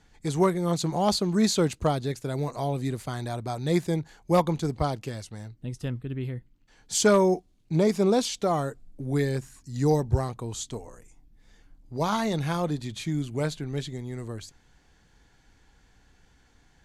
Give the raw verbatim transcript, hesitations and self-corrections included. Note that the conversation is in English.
is working on some awesome research projects that I want all of you to find out about. Nathan, welcome to the podcast, man. Thanks, Tim. Good to be here. So, Nathan, let's start with your Bronco story. Why and how did you choose Western Michigan University?